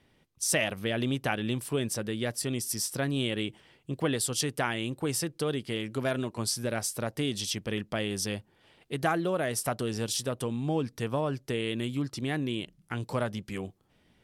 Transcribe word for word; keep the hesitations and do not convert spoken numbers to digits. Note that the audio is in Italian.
Serve a limitare l'influenza degli azionisti stranieri in quelle società e in quei settori che il governo considera strategici per il paese, e da allora è stato esercitato molte volte e negli ultimi anni ancora di più.